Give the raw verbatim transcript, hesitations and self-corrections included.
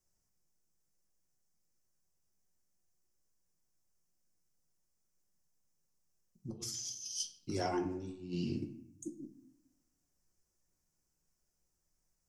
بص يعني